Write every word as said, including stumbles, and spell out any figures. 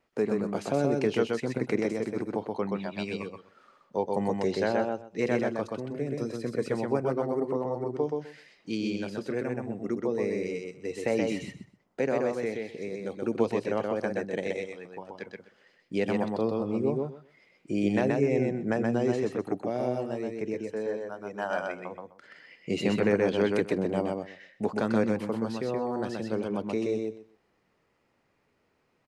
pero me pasaba de que yo siempre quería hacer grupos con mis amigos, o como que ya era la costumbre, entonces siempre decíamos, bueno, hagamos grupo, hagamos grupo, y nosotros éramos un grupo de, de seis, pero a veces eh, los grupos de trabajo eran de tres o de cuatro, y éramos todos amigos, y nadie, nadie, nadie se preocupaba, nadie quería hacer, nadie nada, ¿no? Y siempre era yo el que terminaba buscando la información, haciendo las maquetas.